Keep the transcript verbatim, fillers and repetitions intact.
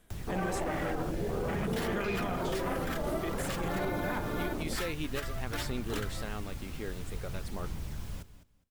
And this record, very much, it's that. You, you say he doesn't have a singular sound like you hear and you think, oh, that's Mark